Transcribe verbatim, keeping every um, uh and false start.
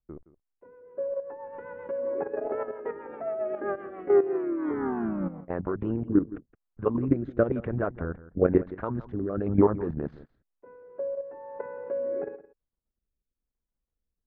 Aberdeen Group, the leading study conductor when it comes to running your business.